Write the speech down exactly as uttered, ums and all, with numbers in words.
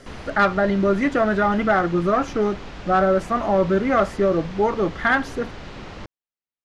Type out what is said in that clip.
اولین بازی جام جهانی برگزار شد و عربستان آبروی آسیا رو برد و پنج صفر